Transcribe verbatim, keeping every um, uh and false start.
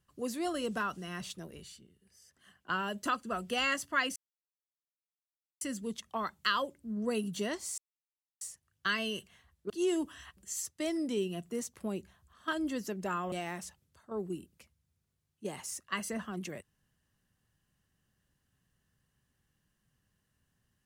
was really about national issues. Uh, talked about gas prices, which are outrageous. I, like you, spending at this point hundreds of dollars gas per week. Yes, I said hundred.